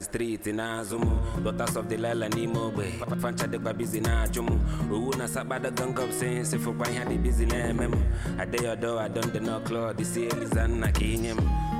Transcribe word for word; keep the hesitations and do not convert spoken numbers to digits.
Street na zumu, daughters of the Lala Nimo way. Fancha de busy na jumu. Who na sabada gang up saying se for why had the busy na memo. I day or do I don't know claw. This is Elizana Kinyem.